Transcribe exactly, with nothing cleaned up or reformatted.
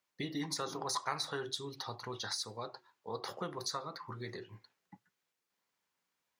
Бид энэ залуугаас ганц хоёр зүйл тодруулж асуугаад удахгүй буцаагаад хүргээд ирнэ.